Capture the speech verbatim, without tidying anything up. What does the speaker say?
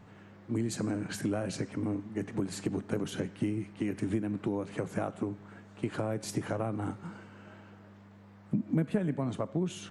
Μίλησαμε στη Λάρισα και με, για την πολιτιστική πρωτεύουσα εκεί και για τη δύναμη του αρχαίου θεάτρου και είχα έτσι τη χαρά να... Με πιάνει λοιπόν ένας παππούς